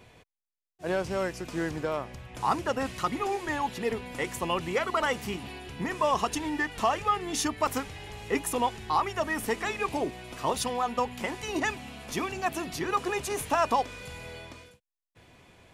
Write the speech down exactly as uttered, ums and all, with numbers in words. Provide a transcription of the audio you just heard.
안녕하세요, 엑소 디오입니다.あんたで旅の運命を決めるエクソのリアルバラエティメンバーはちにんで台湾に出発。エクソの阿弥陀で世界旅行カオション&ケンティン編じゅうにがつじゅうろくにちスタート。